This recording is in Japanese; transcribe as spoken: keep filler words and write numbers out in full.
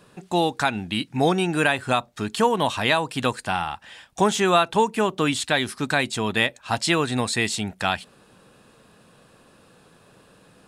健康管理モーニングライフアップ、今日の早起きドクター。今週は東京都医師会副会長で八王子の精神科